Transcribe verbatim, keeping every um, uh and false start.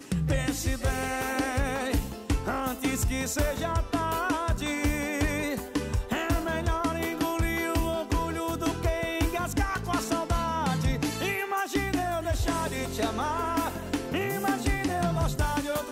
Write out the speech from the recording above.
Pense bem antes que seja tarde. É melhor engolir o orgulho do que engasgar com a saudade. Imagina eu deixar de te amar, imagina eu gostar de outro.